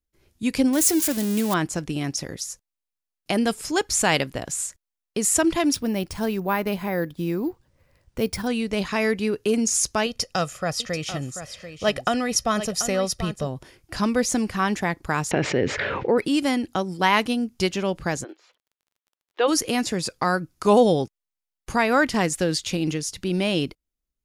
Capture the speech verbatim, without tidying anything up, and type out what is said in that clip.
You can listen for the nuance of the answers. And the flip side of this is sometimes when they tell you why they hired you, they tell you they hired you in spite of frustrations, of frustrations. like unresponsive like salespeople, unresponsive. cumbersome contract processes, or even a lagging digital presence. Those answers are gold. Prioritize those changes to be made.